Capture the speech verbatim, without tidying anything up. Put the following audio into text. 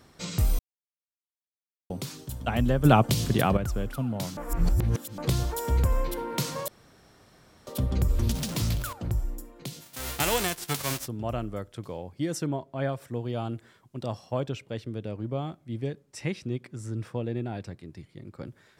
Dein Level Up für die Arbeitswelt von morgen. Hallo und herzlich willkommen zu Modern Work to Go. Hier ist immer euer Florian und auch heute sprechen wir darüber, wie wir Technik sinnvoll in den Alltag integrieren können.